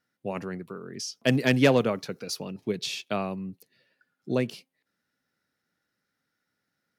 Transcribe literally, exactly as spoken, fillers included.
Wandering the Breweries. And and Yellow Dog took this one, which um like